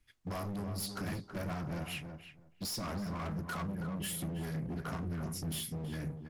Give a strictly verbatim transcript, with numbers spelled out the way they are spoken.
Bandımız hep beraber. Bir sahne vardı kamyonun üstünde, bir kamyonun üstünde.